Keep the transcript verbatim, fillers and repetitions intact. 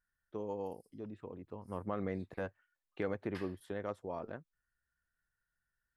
io di solito, normalmente, che io metto in riproduzione casuale,